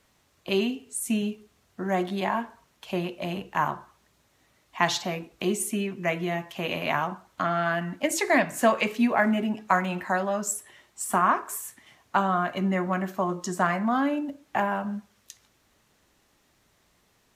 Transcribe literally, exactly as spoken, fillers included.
A C Regia K A L. Hashtag A C Regia K A L on Instagram. So if you are knitting Arnie and Carlos socks uh, in their wonderful design line, um,